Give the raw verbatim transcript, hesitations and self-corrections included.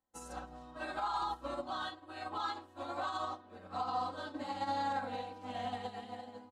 We're all for one, we're one for all, we're all American.